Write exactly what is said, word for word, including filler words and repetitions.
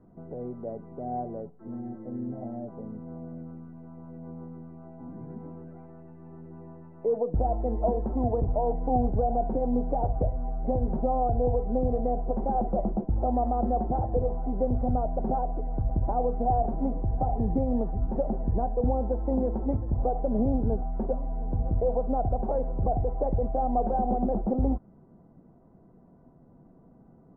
Say that galaxy in heaven. It was back in oh two when old fools ran up in me casa. Guns drawn, it was meaner than Picasso. Told my mom no profit if she didn't come out the pocket. I was half asleep, fighting demons. Not the ones that seen you sleep, but them heathens. It was not the first, but the second time around when Miss Khalifa